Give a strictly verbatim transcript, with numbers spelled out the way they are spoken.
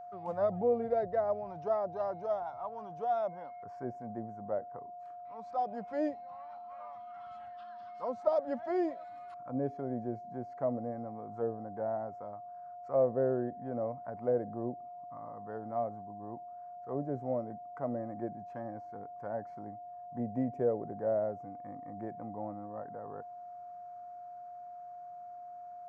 When I bully that guy, I want to drive, drive, drive. I want to drive him. Assistant defensive back coach. Don't stop your feet. Don't stop your feet. Initially, just, just coming in and observing the guys. Uh, saw a very, you know, athletic group, a uh, very knowledgeable group. So we just wanted to come in and get the chance to, to actually be detailed with the guys and, and, and get them going in the right direction.